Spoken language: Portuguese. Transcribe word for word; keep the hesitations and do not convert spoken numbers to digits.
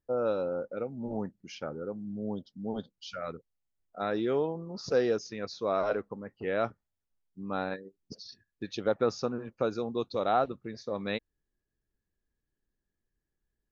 era, era muito puxado, era muito, muito puxado. Aí eu não sei, assim, a sua área, como é que é, mas se tiver pensando em fazer um doutorado, principalmente,